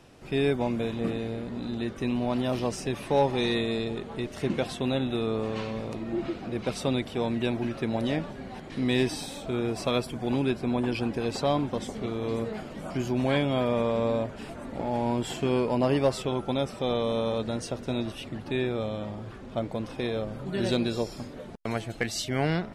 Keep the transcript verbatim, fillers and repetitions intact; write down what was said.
Ok, bon, ben, les, les témoignages assez forts et, et très personnels de, des personnes qui ont bien voulu témoigner. Mais ce, ça reste pour nous des témoignages intéressants parce que plus ou moins euh, on, se, on arrive à se reconnaître euh, dans certaines difficultés euh, rencontrées euh, les uns des autres. Moi je m'appelle Simon,